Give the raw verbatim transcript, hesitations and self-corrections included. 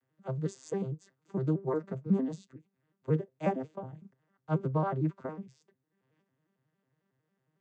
of the saints for the work of ministry, for the edifying of the body of Christ.